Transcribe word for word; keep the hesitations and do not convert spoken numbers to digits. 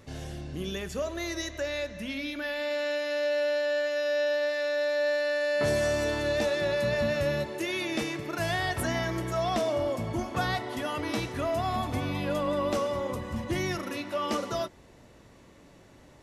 Mille giorni di te e di me, ti presento un vecchio amico mio, il ricordo